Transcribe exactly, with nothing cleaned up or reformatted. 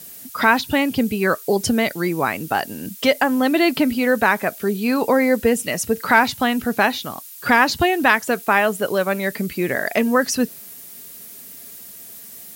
CrashPlan can be your ultimate rewind button. Get unlimited computer backup for you or your business with CrashPlan Professional. CrashPlan backs up files that live on your computer and works with